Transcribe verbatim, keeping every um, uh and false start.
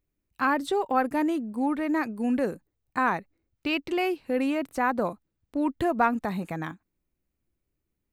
ᱟᱨᱡᱚ organic ᱜᱩᱲ ᱨᱮᱱᱟᱜ ᱜᱩᱸᱰᱟᱹ ᱟᱨ ᱴᱮᱴᱞᱮᱭ ᱦᱟᱹᱲᱭᱟᱹᱨ ᱪᱟ ᱰᱚ ᱯᱩᱨᱴᱷᱟᱹ ᱵᱟᱝ ᱛᱟᱦᱮᱸᱠᱟᱱᱟ ᱾